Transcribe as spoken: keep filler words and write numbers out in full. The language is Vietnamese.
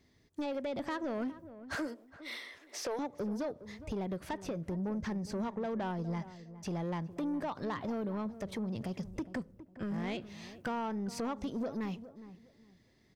Nghe cái tên đã khác rồi. Số học ứng dụng thì là được phát triển từ môn thần số học lâu đời, là chỉ là làm tinh gọn lại thôi, đúng không? Tập trung vào những cái tích cực. Ừ. Đấy. Còn số học thịnh vượng này